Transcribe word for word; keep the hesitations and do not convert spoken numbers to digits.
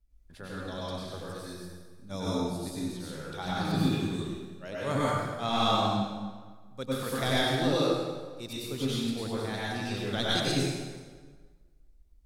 in terms of autism versus no students are tied to food, right? Right. Um, but for Casual Look, it's pushing towards athleisure. But I think it's